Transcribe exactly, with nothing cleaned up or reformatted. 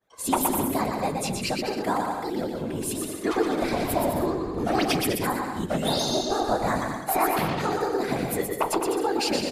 新鲜感但情商更高，更有同理心。如果你的孩子哭，不要指责他，一定要抱抱他。三、好动的孩子精力旺盛，